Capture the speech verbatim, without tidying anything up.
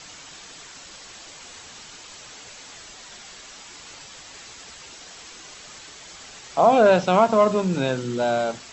اه سمعت برضو ان